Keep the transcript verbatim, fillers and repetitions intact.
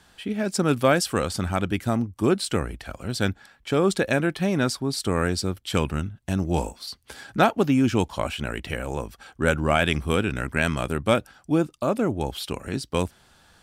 She had some advice for us on how to become good storytellers and chose to entertain us with stories of children and wolves. Not with the usual cautionary tale of Red Riding Hood and her grandmother, but with other wolf stories, both